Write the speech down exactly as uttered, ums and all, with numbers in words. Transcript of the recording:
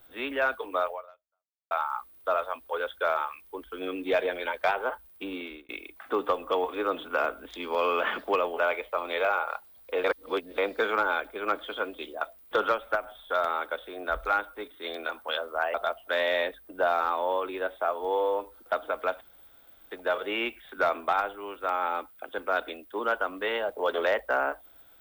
Zilla, com la guarda de les ampolles que consumim diàriament a casa i tothom que vulgui, doncs, de, si vol col·laborar d'aquesta manera, creiem que és una, que és una acció senzilla. Tots els taps eh, que siguin de plàstic, siguin d'ampolles d'aigua, taps fresc, d'oli, de sabó, taps de plàstic de brics, d'envasos, de, per exemple, de pintura també, de tovalloletes,